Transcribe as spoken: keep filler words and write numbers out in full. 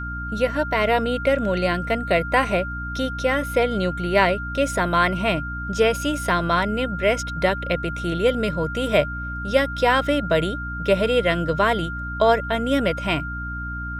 यह पैरामीटर मूल्यांकन करता है कि क्या सेल न्यूक्लियाई के समान हैं जैसी सामान्य ब्रेस्ट डक्ट एपिथीलियल में होती है या क्या वे बड़ी, गहरे रंग वाली और अनियमित हैं।